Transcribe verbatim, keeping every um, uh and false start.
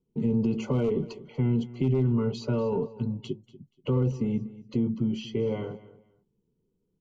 In Detroit, parents Peter Marcel and Dorothy Dubussiere.